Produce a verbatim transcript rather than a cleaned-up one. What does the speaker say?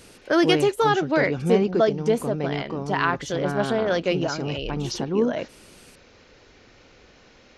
Like, it takes a lot of work to, like, discipline to actually, especially at, like, a young age, to be like,